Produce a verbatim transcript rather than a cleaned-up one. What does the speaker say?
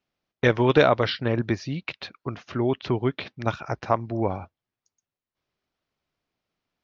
Er wurde aber schnell besiegt und floh zurück nach Atambua.